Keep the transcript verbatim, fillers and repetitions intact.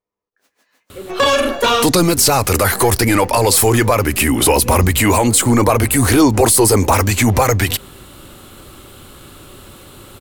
Tot en met zaterdag kortingen op alles voor je barbecue. Zoals barbecue handschoenen, barbecue grillborstels en barbecue barbecue.